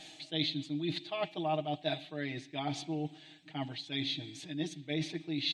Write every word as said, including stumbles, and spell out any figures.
conversations. And we've talked a lot about that phrase, gospel conversations. And it's basically